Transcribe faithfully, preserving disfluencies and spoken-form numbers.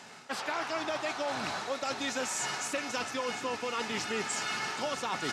Stärker in der Deckung und dann dieses Sensationstor von Andi Schmitz. Großartig.